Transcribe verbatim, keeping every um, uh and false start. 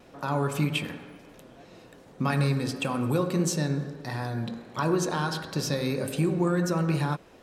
our future. My name is John Wilkinson, and I was asked to say a few words on behalf